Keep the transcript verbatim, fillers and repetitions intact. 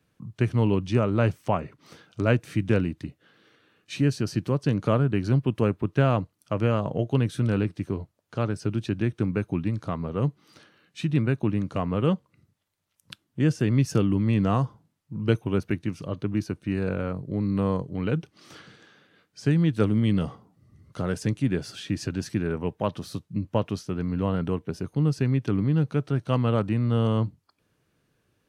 tehnologia Li-Fi, Light Fidelity. Și este o situație în care, de exemplu, tu ai putea avea o conexiune electrică care se duce direct în becul din cameră și din becul din cameră este emisă lumina, becul respectiv ar trebui să fie un, un L E D, se emite lumină care se închide și se deschide de vreo patru sute de milioane de ori pe secundă, se emite lumină către camera din,